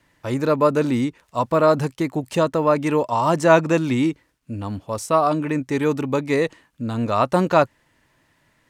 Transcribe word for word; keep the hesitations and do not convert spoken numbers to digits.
ಹೈದ್ರಾಬಾದಲ್ಲಿ ಅಪರಾಧಕ್ಕೆ ಕುಖ್ಯಾತವಾಗಿರೋ ಆ ಜಾಗ್ದಲ್ಲಿ ನಮ್ ಹೊಸ ಅಂಗ್ಡಿನ್ ತೆರ್ಯೋದ್ರ್ ಬಗ್ಗೆ ನಂಗ್ ಆತಂಕ ಆಗ್ತಿದೆ.